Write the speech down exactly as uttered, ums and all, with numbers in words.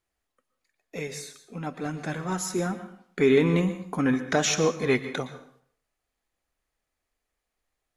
Es una planta herbácea perenne con el tallo erecto.